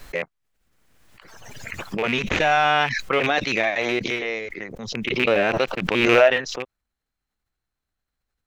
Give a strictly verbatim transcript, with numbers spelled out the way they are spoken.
bonita problemática, eh, que, que un científico de datos te puede ayudar en eso.